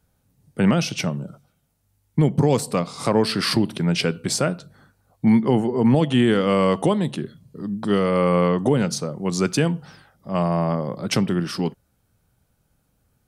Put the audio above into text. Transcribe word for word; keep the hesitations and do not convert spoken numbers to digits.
Понимаешь, о чем я? Ну, просто хорошие шутки начать писать. Многие э, комики г- гонятся вот за тем, э, о чем ты говоришь, вот